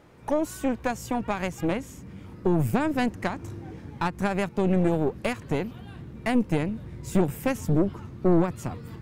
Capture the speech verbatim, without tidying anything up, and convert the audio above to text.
Consultation par S M S au vingt vingt-quatre à travers ton numéro R T L, M T N, sur Facebook ou WhatsApp.